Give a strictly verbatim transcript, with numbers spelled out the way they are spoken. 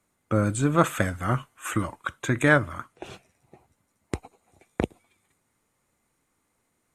Birds of a feather flock together.